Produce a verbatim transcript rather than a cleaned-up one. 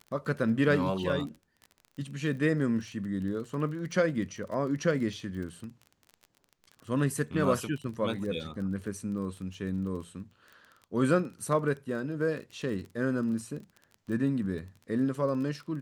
Hakikaten bir ay Ya iki ay Allah. hiçbir şey değmiyormuş gibi geliyor. Sonra bir üç ay geçiyor. Aa üç ay geçti diyorsun. Sonra hissetmeye Nasip başlıyorsun farkı kısmet ya. gerçekten. Nefesinde olsun, şeyinde olsun. O yüzden sabret yani ve şey en önemlisi dediğin gibi elini falan meşgul